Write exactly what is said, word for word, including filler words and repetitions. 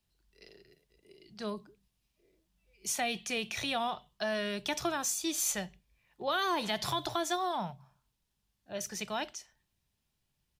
donc, ça a été écrit en euh, quatre-vingt-six. Waouh, il a trente-trois ans. Est-ce que c'est correct ?